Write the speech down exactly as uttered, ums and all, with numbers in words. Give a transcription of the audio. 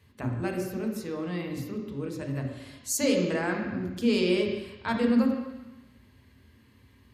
la ristorazione in strutture sanitarie. Sembra che abbiano dato